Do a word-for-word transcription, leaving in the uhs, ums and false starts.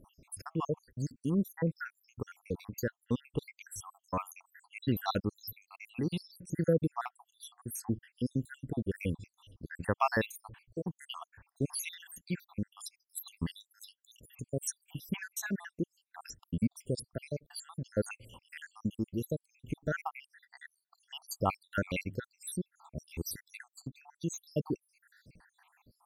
Claro, ninguém sempre vai ter tanto ligados legislativa de fato, são em campo grande, grande aparece contra o que faz o financiamento das políticas para a redução das empresas que trabalham na América do Sul, no sentido de Estado.